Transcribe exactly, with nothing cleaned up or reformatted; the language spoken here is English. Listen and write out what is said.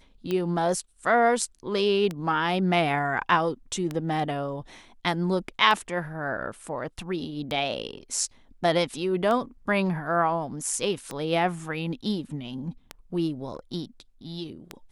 You must first lead my mare out to the meadow and look after her for three days. But if you don't bring her home safely every evening, we will eat you."